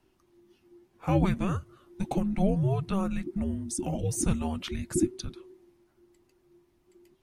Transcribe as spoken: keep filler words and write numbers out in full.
However, the conformal Dirichlet norms are also largely accepted.